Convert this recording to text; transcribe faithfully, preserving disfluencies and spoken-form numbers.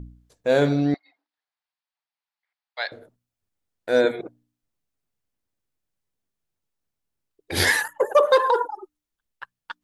Euh, ouais. Euh,